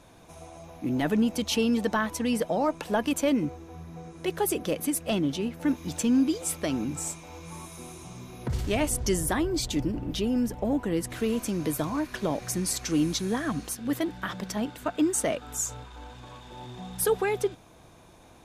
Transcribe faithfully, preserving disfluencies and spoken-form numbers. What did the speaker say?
You never need to change the batteries or plug it in, because it gets its energy from eating these things. Yes, design student James Auger is creating bizarre clocks and strange lamps with an appetite for insects. So where did